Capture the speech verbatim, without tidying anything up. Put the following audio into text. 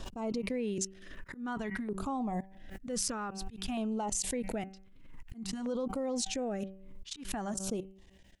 By degrees, her mother grew calmer, the sobs became less frequent, and to the little girl's joy, she fell asleep.